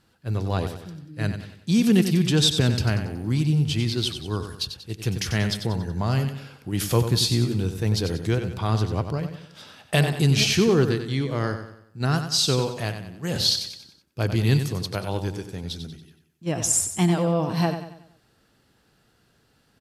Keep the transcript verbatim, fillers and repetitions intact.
and the life. And even if you just spend time reading Jesus' words, it can transform your mind, refocus you into the things that are good and positive, upright, and ensure that you are not so at risk by being influenced by all the other things in the media. Yes, and it will have